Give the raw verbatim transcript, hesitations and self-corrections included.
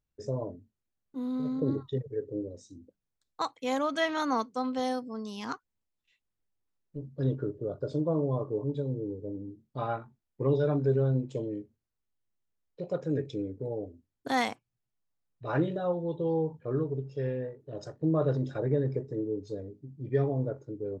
그래서 조금 음, 느낌이 그랬던 것 같습니다. 어, 예로 들면 어떤 배우분이요? 음, 아니, 그, 그 아까 송강호하고 황정민 이런, 아, 그런 사람들은 좀 똑같은 느낌이고, 네. 많이 나오고도 별로 그렇게, 야, 작품마다 좀 다르게 느꼈던 게 이제 이병헌 같은 배우